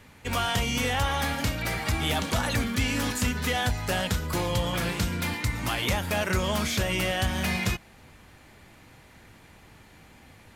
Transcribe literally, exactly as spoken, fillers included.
Моя, я полюбил тебя такой, моя хорошая.